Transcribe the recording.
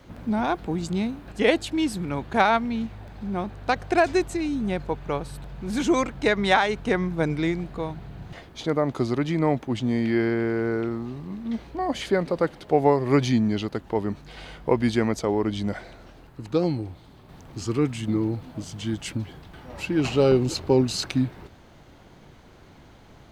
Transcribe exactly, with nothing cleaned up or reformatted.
No a później z dziećmi, z wnukami, no tak tradycyjnie po prostu. Z żurkiem, jajkiem, wędlinką. Śniadanko z rodziną, później no, święta tak typowo rodzinnie, że tak powiem. Objedziemy całą rodzinę. W domu, z rodziną, z dziećmi. Przyjeżdżają z Polski.